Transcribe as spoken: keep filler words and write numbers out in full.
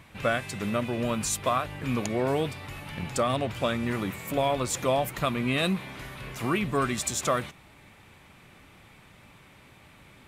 back to the number one spot in the world, and Donald playing nearly flawless golf coming in. Three birdies to start.